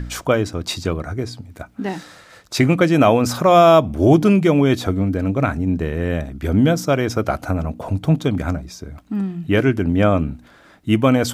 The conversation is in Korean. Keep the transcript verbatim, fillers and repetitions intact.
추가해서 지적을 하겠습니다. 네. 지금까지 나온 설화 모든 경우에 적용되는 건 아닌데 몇몇 사례에서 나타나는 공통점이 하나 있어요. 음. 예를 들면 이번에